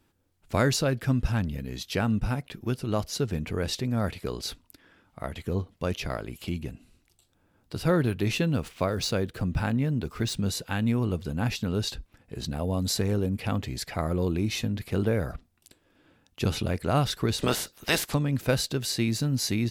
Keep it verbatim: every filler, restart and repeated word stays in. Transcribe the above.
Fireside Companion is jam-packed with lots of interesting articles. Article by Charlie Keegan. The third edition of Fireside Companion, the Christmas annual of The Nationalist, is now on sale in counties Carlow, Laois and Kildare. Just like last Christmas, this coming festive season sees